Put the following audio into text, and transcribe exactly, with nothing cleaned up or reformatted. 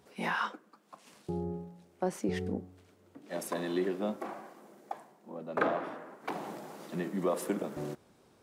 Ja. Was siehst du? Erst eine Leere oder danach eine Überfülle.